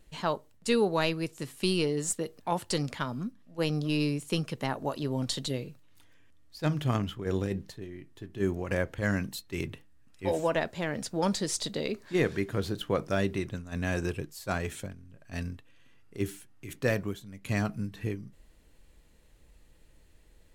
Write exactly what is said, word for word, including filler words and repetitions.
help do away with the fears that often come when you think about what you want to do. Sometimes we're led to, to do what our parents did. If, or what our parents want us to do. Yeah, because it's what they did and they know that it's safe. And, and if if Dad was an accountant who